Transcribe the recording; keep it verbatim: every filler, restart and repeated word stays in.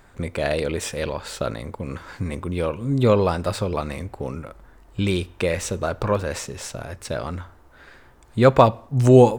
mikä ei olisi elossa niin kuin, niin kuin jo, jollain tasolla niin kuin liikkeessä tai prosessissa, että se on jopa vuo,